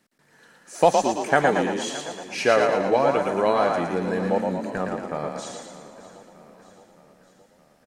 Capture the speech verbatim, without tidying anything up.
Fossil camelopards show a wider variety than their modern counterparts.